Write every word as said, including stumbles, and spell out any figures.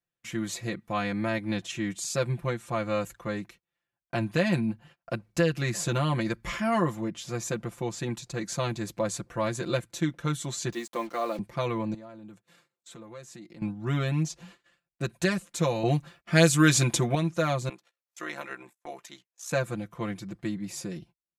She was hit by a magnitude seven point five earthquake and then a deadly tsunami, the power of which, as I said before, seemed to take scientists by surprise. It left two coastal cities, Donggala and Palu, on the island of Sulawesi in ruins. The death toll has risen to one thousand three hundred forty-seven, according to the B B C.